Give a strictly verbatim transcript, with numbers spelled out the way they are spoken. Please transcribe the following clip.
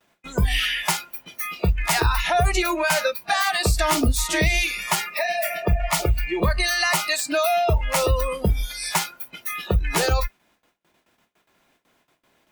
Yeah, I heard you were the baddest on the street. Hey, you're working like there's no rules. Little